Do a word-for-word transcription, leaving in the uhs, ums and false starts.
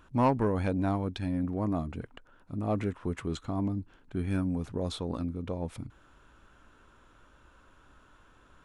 Marlborough had now attained one object, an object which was common to him with Russell and Godolphin.